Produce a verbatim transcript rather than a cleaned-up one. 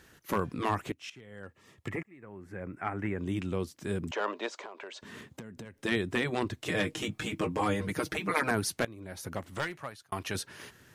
for market share, particularly those um, Aldi and Lidl, those um, German discounters. They're, they're, they they want to uh, keep people buying because people are now spending less. They got very price conscious.